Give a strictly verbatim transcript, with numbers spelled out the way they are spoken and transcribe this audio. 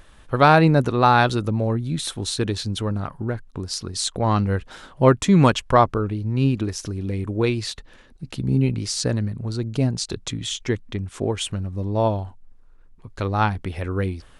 providing that the lives of the more useful citizens were not recklessly squandered or too much property needlessly laid waste. The community sentiment was against a too strict enforcement of the law. But Calliope had raised